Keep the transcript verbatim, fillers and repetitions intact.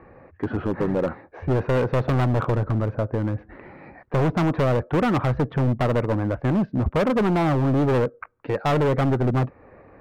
que se sorprenderá. Sí, eso, esas son las mejores conversaciones. ¿Te gusta mucho la lectura? Nos has hecho un par de recomendaciones. ¿Nos puedes recomendar algún libro que hable de cambio climático?